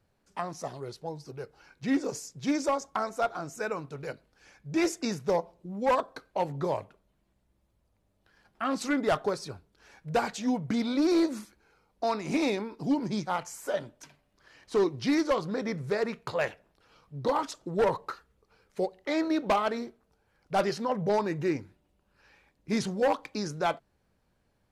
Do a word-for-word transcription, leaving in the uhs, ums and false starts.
answer and response to them. Jesus, Jesus answered and said unto them, this is the work of God. Answering their question, that you believe on him whom he had sent. So Jesus made it very clear. God's work for anybody that is not born again, his work is that